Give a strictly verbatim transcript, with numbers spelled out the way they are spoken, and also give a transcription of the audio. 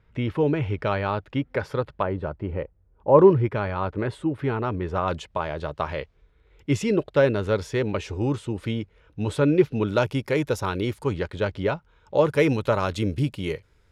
لطیفوں میں حکایات کی کثرت پائی جاتی ہے اور ان حکایات میں صوفیانہ مزاج پایا جاتا ہے۔ اسی نقطۂ نظر سے مشہور صوفی مصنف ملا کی کئی تصانیف کو یکجا کیا اور کئی متراجم بھی کیے۔